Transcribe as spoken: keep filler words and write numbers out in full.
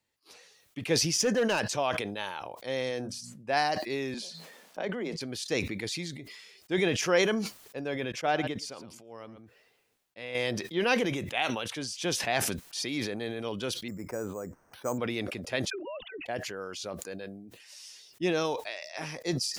because he said they're not talking now. And that is, I agree, it's a mistake because he's they're going to trade him and they're going to try to get something for him. And you're not going to get that much because it's just half a season and it'll just be because like somebody in contention lost a catcher or something. And, you know, it's